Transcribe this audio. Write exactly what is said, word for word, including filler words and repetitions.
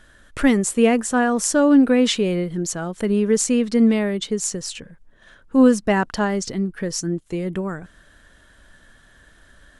Prince the exile so ingratiated himself that he received in marriage his sister, who was baptized and christened Theodora.